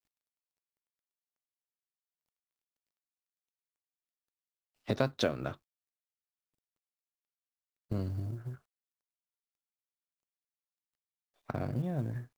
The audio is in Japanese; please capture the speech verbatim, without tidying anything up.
へたっちゃうんだ。うん。あ、いやね。